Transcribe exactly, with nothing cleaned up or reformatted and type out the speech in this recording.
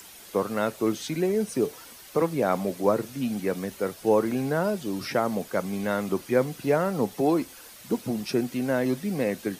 Tornato il silenzio, proviamo guardinghi a metter fuori il naso, usciamo camminando pian piano, poi, dopo un centinaio di metri,